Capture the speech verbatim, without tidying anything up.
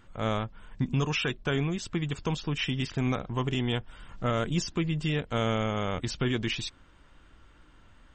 э, нарушать тайну исповеди в том случае, если на, во время э, исповеди э, исповедующийся